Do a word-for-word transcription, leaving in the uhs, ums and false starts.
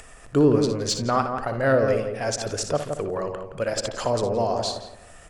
Dualism is not primarily as to the stuff of the world, but as to causal laws.